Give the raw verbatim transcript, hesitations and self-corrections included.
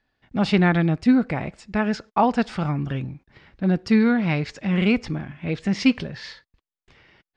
En als je naar de natuur kijkt, daar is altijd verandering. De natuur heeft een ritme, heeft een cyclus.